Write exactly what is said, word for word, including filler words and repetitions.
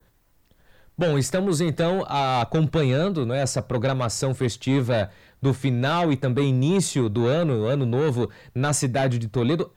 Bom, estamos então acompanhando, né, essa programação festiva do final e também início do ano, ano novo, na cidade de Toledo.